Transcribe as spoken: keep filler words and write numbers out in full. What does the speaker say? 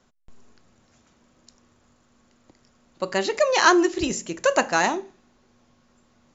покажи ка мне анны фриске кто такая